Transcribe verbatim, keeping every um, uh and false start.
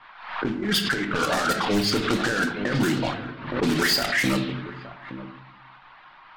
The newspaper articles that prepared everyone for the reception of them.